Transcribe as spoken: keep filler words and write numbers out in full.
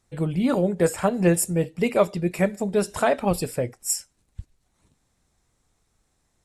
Regulierung des Handels mit Blick auf die Bekämpfung des Treibhauseffekts.